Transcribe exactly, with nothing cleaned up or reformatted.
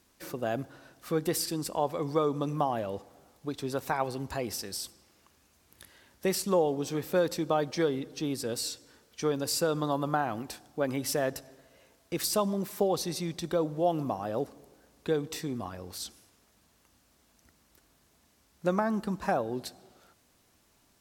for them for a distance of a Roman mile, which was a thousand paces. This law was referred to by Jesus during the Sermon on the Mount when he said, "If someone forces you to go one mile, go two miles." The man compelled